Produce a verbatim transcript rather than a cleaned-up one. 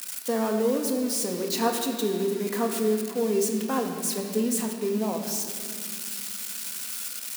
There are laws also which have to do with the recovery of poise and balance when these have been lost.